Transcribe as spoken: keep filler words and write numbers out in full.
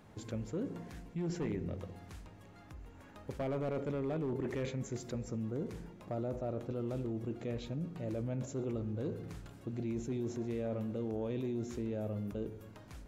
Systems use ചെയ്യുന്നത്. അപ്പോൾ പലതരത്തിലുള്ള ലൂബ്രിക്കേഷൻ സിസ്റ്റംസ് ഉണ്ട്, പലതരത്തിലുള്ള ലൂബ്രിക്കേഷൻ എലമെൻസുകളുണ്ട്. ഇപ്പോൾ ഗ്രീസ് യൂസ് ചെയ്യാറുണ്ട്, ഓയിൽ യൂസ് ചെയ്യാറുണ്ട്,